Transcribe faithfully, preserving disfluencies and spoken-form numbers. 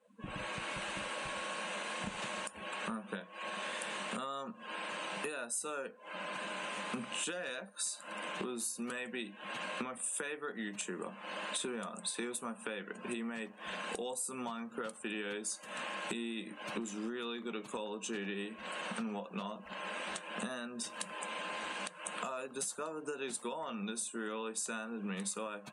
Okay. Um, yeah, so J X was maybe my favorite YouTuber, to be honest. He was my favorite. He made awesome Minecraft videos. He was really good at Call of Duty and whatnot. And I discovered that he's gone. This really saddened me, so I